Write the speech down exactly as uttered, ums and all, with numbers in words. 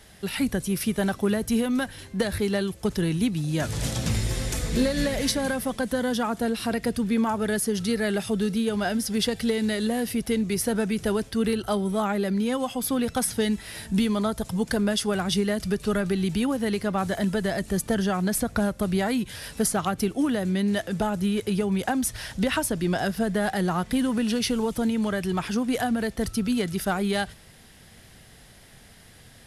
الحيطة في تنقلاتهم داخل القطر الليبي. للإشارة فقد تراجعت الحركة بمعبر سجديرة الحدودي يوم أمس بشكل لافت بسبب توتر الأوضاع الأمنية وحصول قصف بمناطق بوكماش والعجلات بالتراب الليبي، وذلك بعد أن بدأت تسترجع نسقها الطبيعي في الساعات الأولى من بعد يوم أمس، بحسب ما أفاد العقيد بالجيش الوطني مراد المحجوب آمر الترتيبية الدفاعية